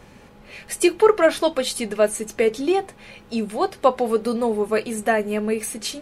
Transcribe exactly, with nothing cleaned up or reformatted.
С тех пор прошло почти двадцать пять лет, и вот по поводу нового издания моих сочинений